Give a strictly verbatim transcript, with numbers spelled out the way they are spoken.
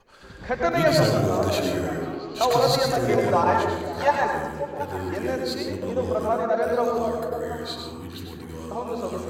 ವರದಿಯನ್ನು ಕೇಳಿದ್ದಾರೆ. N S N S P ಇದು ಪ್ರಧಾನಿ ನರೇಂದ್ರ ಮೋದಿ ಹೌದು ಸರ್